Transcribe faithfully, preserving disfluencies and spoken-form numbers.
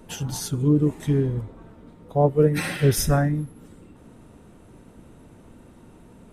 de seguro que cobrem a cem